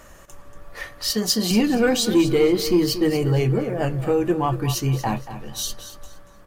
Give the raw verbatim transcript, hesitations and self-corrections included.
Since his university days, he has been a labor and pro-democracy activist.